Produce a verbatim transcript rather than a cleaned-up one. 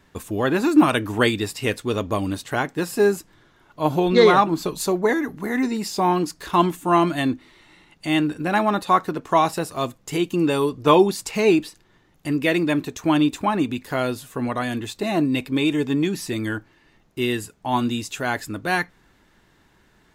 before. This is not a greatest hits with a bonus track. This is a whole new yeah, yeah. album. So so where where do these songs come from? And and then I want to talk to the process of taking those those tapes and getting them to twenty twenty, because from what I understand, Nick Mader, the new singer, is on these tracks in the back.